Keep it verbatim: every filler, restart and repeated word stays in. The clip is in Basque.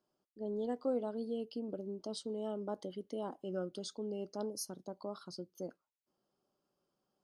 Gainerako eragileekin berdintasunean bat egitea edo hauteskundeetan zartakoa jasotzea.